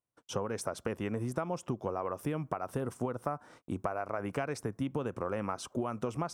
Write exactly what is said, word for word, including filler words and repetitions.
sobre esta especie. Necesitamos tu colaboración para hacer fuerza y para erradicar este tipo de problemas. Cuantos más